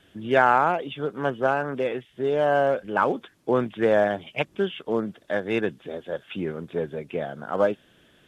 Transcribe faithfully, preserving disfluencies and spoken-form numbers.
Ja, ich würde mal sagen, der ist sehr laut und sehr hektisch und er redet sehr, sehr viel und sehr, sehr gern. Aber ich